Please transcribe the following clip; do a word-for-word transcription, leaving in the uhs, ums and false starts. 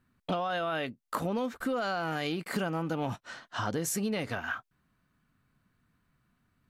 おいおい、この服はいくらなんでも派手すぎねえか。